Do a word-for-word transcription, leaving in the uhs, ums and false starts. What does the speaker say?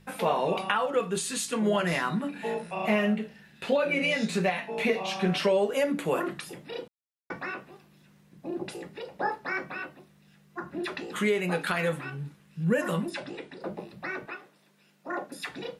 F O out of the System one M and plug it into that pitch control input, creating a kind of rhythm.